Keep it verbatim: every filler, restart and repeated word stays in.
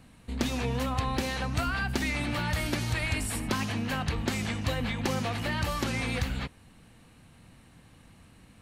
You were wrong and I'm laughing right in your face. I cannot believe you when you were my family.